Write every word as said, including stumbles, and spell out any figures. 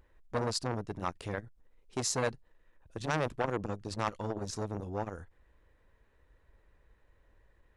Belostoma did not care. He said, "A giant water bug does not always live in the water."